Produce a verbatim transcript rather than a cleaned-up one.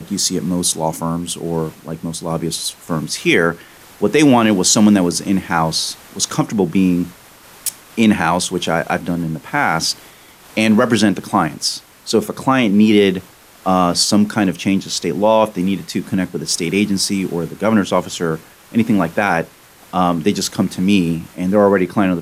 you see at most law firms or like most lobbyist firms here. What they wanted was someone that was in-house, was comfortable being in-house, which I, I've done in the past, and represent the clients. So if a client needed uh, some kind of change of state law, if they needed to connect with a state agency or the governor's office or anything like that, um, they just come to me, and they're already a client of the